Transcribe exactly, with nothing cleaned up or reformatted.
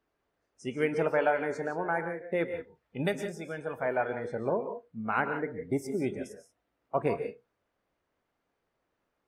Sequential file organisation ఏమో magnetic tape. Indexed sequential file organisation లో magnetic disc use చేస్తారు. Okay,